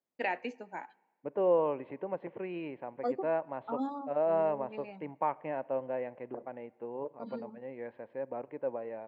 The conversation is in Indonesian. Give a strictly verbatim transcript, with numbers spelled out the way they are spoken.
Gratis tuh, Kak? Betul, di situ masih free sampai Oh itu kita masuk heeh, masuk oke. theme park-nya atau enggak yang kehidupannya itu, apa Mhm. namanya, USS-nya baru kita bayar.